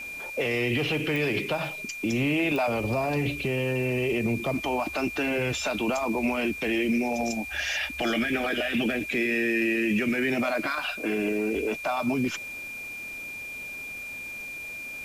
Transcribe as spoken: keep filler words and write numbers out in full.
Eh, yo soy periodista y la verdad es que en un campo bastante saturado como el periodismo, por lo menos en la época en que yo me vine para acá, eh, estaba muy difícil.